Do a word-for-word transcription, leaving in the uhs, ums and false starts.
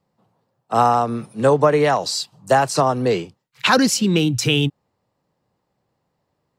Um, nobody else. That's on me. How does he maintain